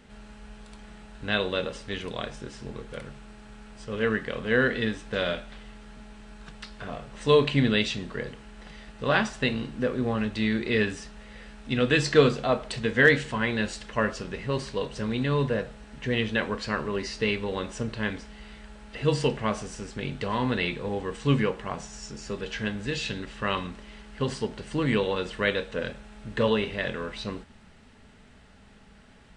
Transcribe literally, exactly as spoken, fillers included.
And that'll let us visualize this a little bit better. So there we go. There is the uh, flow accumulation grid. The last thing that we want to do is, you know, this goes up to the very finest parts of the hill slopes, and we know that drainage networks aren't really stable, and sometimes hill slope processes may dominate over fluvial processes. So the transition from hill slope to fluvial is right at the gully head or some